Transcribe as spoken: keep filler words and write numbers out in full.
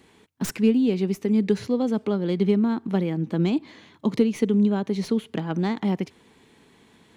A skvělý je, že vy jste mě doslova zaplavili dvěma variantami, o kterých se domníváte, že jsou správné a já teď